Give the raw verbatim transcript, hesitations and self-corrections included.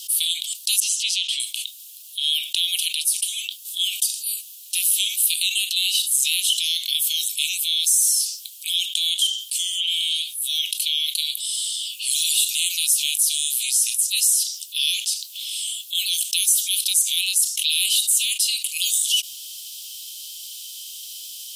Das ist dieser Typ. Und damit hat er zu tun. Und der Film verinnerlicht sehr stark einfach irgendwas norddeutsch, kühle, wortkarge. Jo, ich nehme das halt so, wie es jetzt ist, Art. Und auch das macht das alles gleichzeitig noch